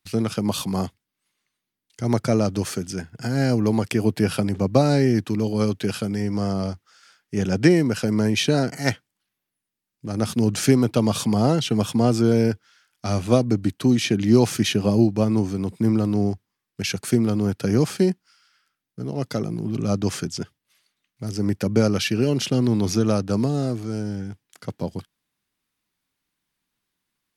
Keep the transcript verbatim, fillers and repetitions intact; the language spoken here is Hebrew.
נותן לכם מחמאה. כמה קל להדוף את זה. אה, הוא לא מכיר אותי איך אני בבית, הוא לא רואה אותי איך אני עם הילדים, איך אני עם האישה, אה. ואנחנו עודפים את המחמאה, שמחמאה זה אהבה בביטוי של יופי שראו בנו ונותנים לנו, משקפים לנו את היופי, ונורא קל לנו להדוף את זה. אז זה מתאבע על השריון שלנו, נוזל לאדמה וכפרות.